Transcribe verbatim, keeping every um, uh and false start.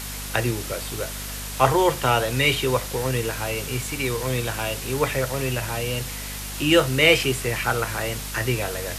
adigu ka suga aroortaada meeshii wax ku cuni lahaayeen ee sidii u cuni lahaayeen iyo waxay cuni lahaayeen iyo meeshii seexan lahaayeen adiga laga